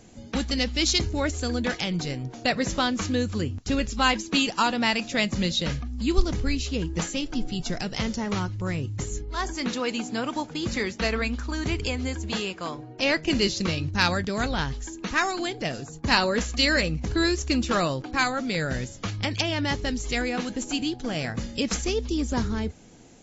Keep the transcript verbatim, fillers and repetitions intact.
With an efficient four-cylinder engine that responds smoothly to its five-speed automatic transmission, you will appreciate the safety feature of anti-lock brakes. Plus, enjoy these notable features that are included in this vehicle: air conditioning, power door locks, power windows, power steering, cruise control, power mirrors, and A M F M stereo with a C D player. If safety is a high